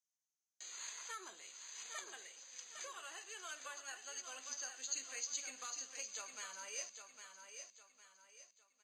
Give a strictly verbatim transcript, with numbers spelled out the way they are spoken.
Emily, Emily, God, I hope you're not inviting that bloody bollocking self-pressed, two-faced, chicken bastard, pig dog man, are you? Dog man, are you? Dog man, are you? Dog man.